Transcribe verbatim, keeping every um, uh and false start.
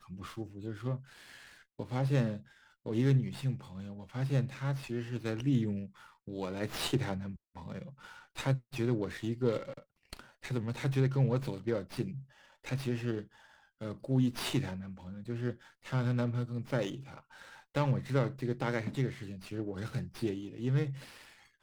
很不舒服。就是说，我发现我一个女性朋友，我发现她其实是在利用我来气她男朋友。她觉得我是一个，她怎么说？她觉得跟我走的比较近，她其实是呃故意气她男朋友，就是她让她男朋友更在意她。当我知道这个大概是这个事情，其实我是很介意的，因为